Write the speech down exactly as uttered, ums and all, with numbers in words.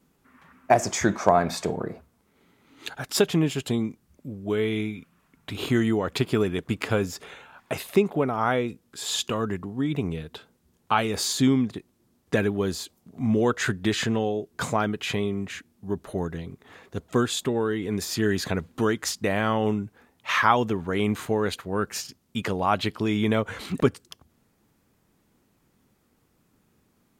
as a true crime story. That's such an interesting way to hear you articulate it, because I think when I started reading it, I assumed that it was more traditional climate change reporting. The first story in the series kind of breaks down how the rainforest works ecologically, you know, but